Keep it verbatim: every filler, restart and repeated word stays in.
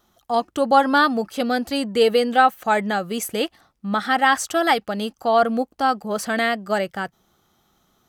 अक्टोबरमा मुख्यमन्त्री देवेन्द्र फडणविसले महाराष्ट्रलाई पनि करमुक्त घोषणा गरेका